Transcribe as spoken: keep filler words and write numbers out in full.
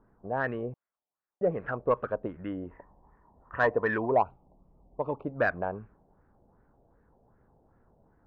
หน้านี้ยังเห็นทำตัวปกติดีใครจะไปรู้ล่ะว่าเขาคิดแบบนั้น